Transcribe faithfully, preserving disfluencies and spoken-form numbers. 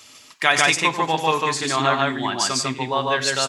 Guys, take Pro Football Focus, you know, however you want. Some people love their stuff.